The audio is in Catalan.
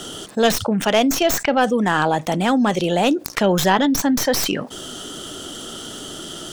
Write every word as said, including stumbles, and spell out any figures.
Les conferències que va donar a l'Ateneu madrileny causaren sensació.